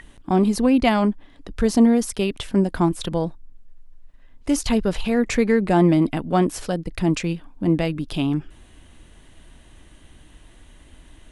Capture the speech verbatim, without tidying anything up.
On his way down, the prisoner escaped from the constable. This type of hair-trigger gunman at once fled the country when Begbie came.